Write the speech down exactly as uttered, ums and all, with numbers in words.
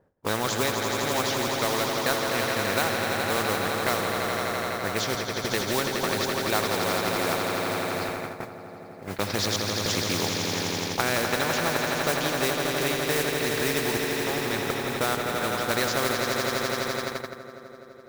Podemos ver cómo ha subido la volatilidad en general en todos los mercados, para que eso te vuelva a estimular la volatilidad. Entonces esto es positivo. Eh, tenemos una pregunta aquí de trader, de trader Burkino, me pregunta, me gustaría saber si